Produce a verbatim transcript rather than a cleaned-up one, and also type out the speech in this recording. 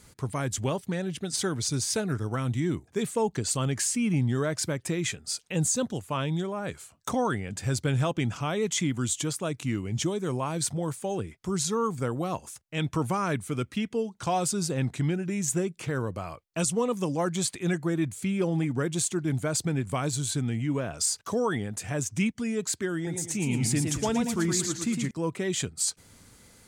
provides wealth management services centered around you. They focus on exceeding your expectations and simplifying your life. Corient has been helping high achievers just like you enjoy their lives more fully, preserve their wealth, and provide for the people, causes, and communities they care about. As one of the largest integrated fee-only registered investment advisors in the U S, Corient has deeply experienced teams in twenty-three strategic locations.